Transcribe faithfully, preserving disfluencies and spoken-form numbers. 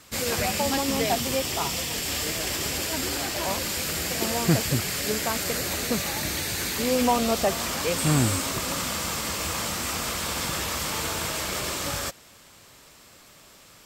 本物の滝ですか？本物の滝、循環してる。幽門の滝です。うん